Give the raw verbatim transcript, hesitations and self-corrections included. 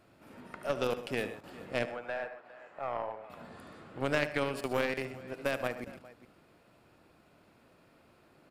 a little kid. And when that um, when that goes away, that might be